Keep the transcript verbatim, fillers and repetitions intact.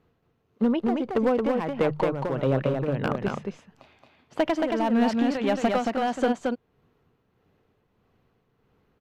No mitä, no, mitä sitten voi tehdä, että ei kolmen vuoden jälkeen burnoutissa? Sitä käsitellään myös kirjassa, koska tässä on